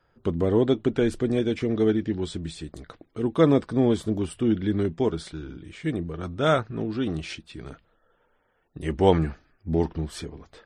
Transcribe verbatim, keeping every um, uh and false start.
подбородок, пытаясь понять, о чем говорит его собеседник. Рука наткнулась на густую длинную поросль. Еще не борода, но уже и не щетина. — Не помню, — буркнул Всеволод.